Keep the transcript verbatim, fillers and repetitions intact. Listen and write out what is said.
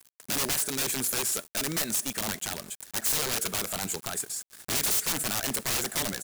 Now, Western nations face an immense economic challenge, accelerated by the financial crisis. We need to strengthen our enterprise economies